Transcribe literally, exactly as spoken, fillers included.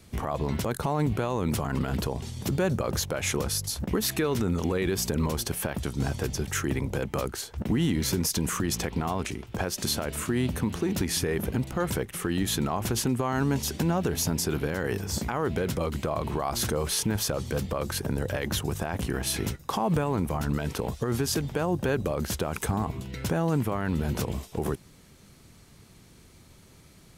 problem by calling Bell Environmental, the bedbug specialists. We're skilled in the latest and most effective methods of treating bedbugs. We use Instant Freeze technology, pesticide-free, completely safe, and perfect for use in office environments and other sensitive areas. Our bedbug dog, Roscoe, sniffs out bedbugs and their eggs with accuracy. Call Bell Environmental or visit bell bedbugs dot com. Bell Environmental, over